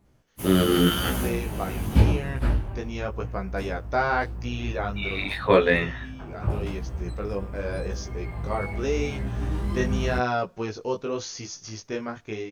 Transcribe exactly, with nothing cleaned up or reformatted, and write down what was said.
Mm. Pioneer, tenía pues pantalla táctil, Android. Híjole. Android, este, perdón, eh, este, CarPlay, tenía pues otros si sistemas que